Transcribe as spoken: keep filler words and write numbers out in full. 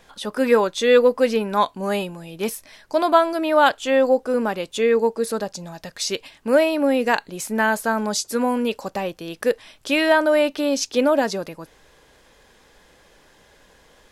職業中国人のムイムイです。この番組は中国生まれ中国育ちの私、ムイムイがリスナーさんの質問に答えていく キューアンドエー 形式のラジオでございます。